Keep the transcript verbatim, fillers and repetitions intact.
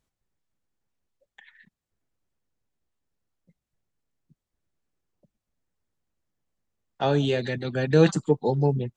Oh iya, gado-gado cukup umum ya.